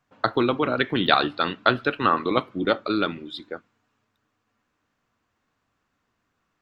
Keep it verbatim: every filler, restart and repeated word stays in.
a collaborare con gli Altan, alternando la cura alla musica.